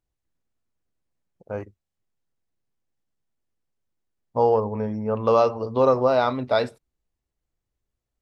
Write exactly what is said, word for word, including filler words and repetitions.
ايوه، هو الاغنيه دي. يلا بقى دورك بقى يا عم، انت عايز